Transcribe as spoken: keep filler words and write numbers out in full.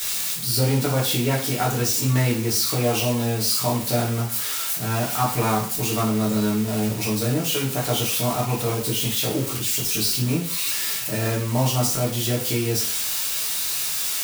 zorientować się, jaki adres e-mail jest skojarzony z kontem Apple'a używanym na danym urządzeniu, czyli taka rzecz, którą Apple teoretycznie chciał ukryć przed wszystkimi. Można sprawdzić, jakie jest